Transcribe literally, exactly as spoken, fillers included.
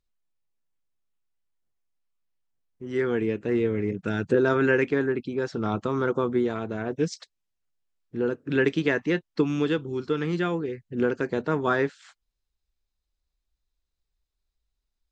ये बढ़िया था, ये बढ़िया था। चल अब लड़के और लड़की का सुनाता हूँ, मेरे को अभी याद आया जस्ट। लड़, लड़की कहती है तुम मुझे भूल तो नहीं जाओगे, लड़का कहता वाइफ